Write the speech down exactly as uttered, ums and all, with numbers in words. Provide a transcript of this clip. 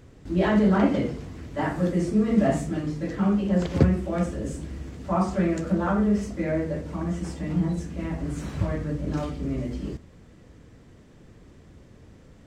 We are delighted that with this new investment, the county has joined forces, fostering a collaborative spirit that promises to enhance care and support within our community.